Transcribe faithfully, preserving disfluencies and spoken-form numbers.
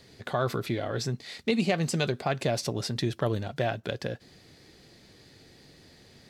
the car for a few hours, and maybe having some other podcasts to listen to is probably not bad, but uh,